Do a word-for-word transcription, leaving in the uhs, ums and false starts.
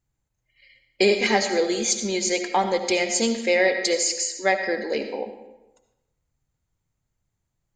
It has released music on the Dancing Ferret Discs record label.